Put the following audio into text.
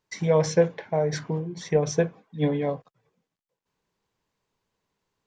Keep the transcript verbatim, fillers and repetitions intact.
Syosset High School, Syosset, New York.